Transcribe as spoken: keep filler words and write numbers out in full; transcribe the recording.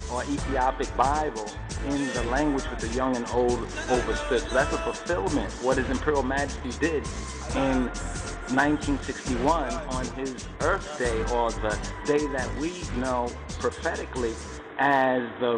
or Ethiopic Bible in the language with the young and old overstood. So that's a fulfillment, what His Imperial Majesty did in nineteen sixty-one on His Earth Day, or the day that we know prophetically as the